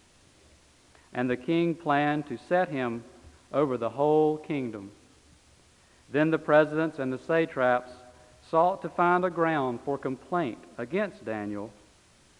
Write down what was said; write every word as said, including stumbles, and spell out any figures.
And the king planned to set him over the whole kingdom. Then the presidents and the satraps sought to find a ground for complaint against Daniel,